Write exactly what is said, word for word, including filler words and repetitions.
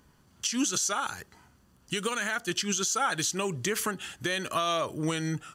choose a side. You're going to have to choose a side. It's no different than uh, when